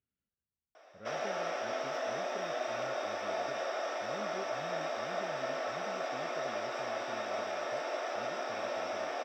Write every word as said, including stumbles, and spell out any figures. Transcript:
ராஜாராம் மற்றும் அல்ஃபிரட் ஆனந்த் ஆகியோரிடம் மூன்று முன்னணி ஆங்கில மொழி இந்திய புனைகதை எழுத்தாளர்களில் ஒருவராக இவர் கருதப்படுகிறார்.